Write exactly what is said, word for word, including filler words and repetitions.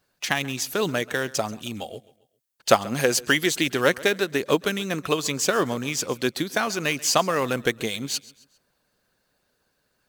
Chinese filmmaker Zhang Yimou. Zhang has previously directed the opening and closing ceremonies of the two thousand eight Summer Olympic Games